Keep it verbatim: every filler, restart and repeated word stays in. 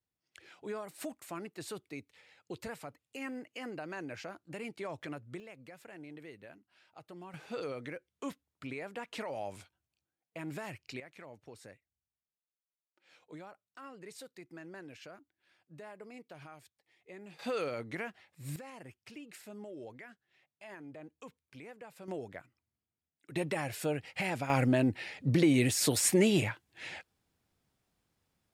Och jag har fortfarande inte suttit och träffat en enda människa där inte jag har kunnat belägga för den individen att de har högre upplevda krav än verkliga krav på sig. Och jag har aldrig suttit med en människa där de inte har haft en högre verklig förmåga än den upplevda förmågan. Och det är därför hävarmen blir så sned.